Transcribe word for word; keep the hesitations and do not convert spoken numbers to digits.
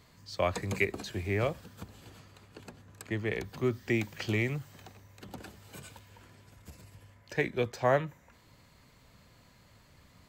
so I can get to here. Give it a good deep clean. Take your time.